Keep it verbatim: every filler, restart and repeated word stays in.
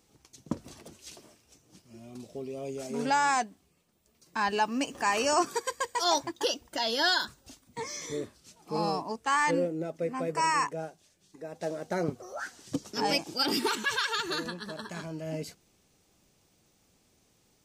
Uh, mukuli aya. Bulad. Alami kayo. Okay kayo. Okay. Oh, utan. Pero napay-pay ga gatang-atang. Napay ko. Ang partahan na